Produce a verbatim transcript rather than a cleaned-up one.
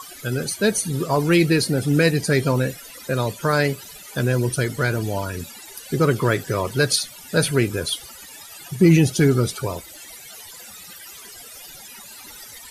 And let's, let's, I'll read this and let's meditate on it. Then I'll pray, and then we'll take bread and wine. We've got a great God. Let's, let's read this. Ephesians two, verse twelve.